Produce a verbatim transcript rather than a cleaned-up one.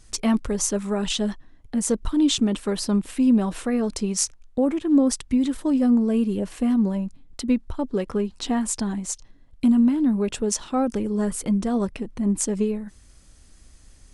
Empress of Russia, as a punishment for some female frailties, ordered a most beautiful young lady of family to be publicly chastised, in a manner which was hardly less indelicate than severe.